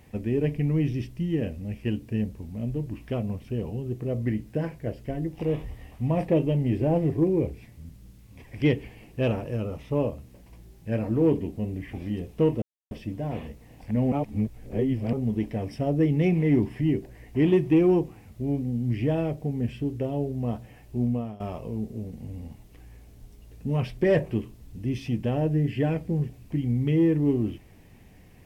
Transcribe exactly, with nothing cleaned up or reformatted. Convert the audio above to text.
A madeira que não existia naquele tempo. Mandou buscar não sei onde para habilitar cascalho para macadamizar as ruas. Porque era, era só, era lodo quando chovia, toda a cidade. Não aí vamos de calçada e nem meio fio. Ele deu, um, já começou a dar uma, uma, um, um aspecto de cidade já com os primeiros